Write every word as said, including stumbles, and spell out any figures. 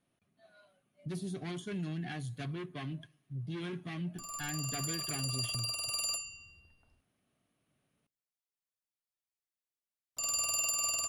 This is also known as double-pumped, dual-pumped, and double-transition.